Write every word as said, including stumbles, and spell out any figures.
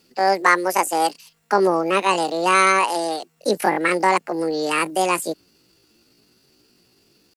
Vamos a hacer como una galería eh, informando a la comunidad de la ciudad